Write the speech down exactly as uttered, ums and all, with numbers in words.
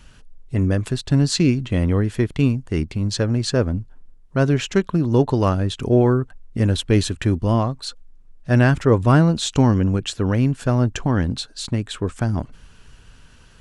In Memphis, Tennessee, January fifteenth, eighteen seventy-seven, rather strictly localized or in a space of two blocks, and after a violent storm in which the rain fell in torrents, snakes were found.